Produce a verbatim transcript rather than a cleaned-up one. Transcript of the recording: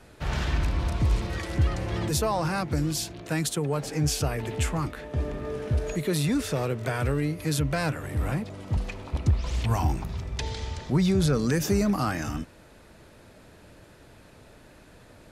This all happens thanks to what's inside the trunk. Because you thought a battery is a battery, right? Wrong. We use a lithium ion.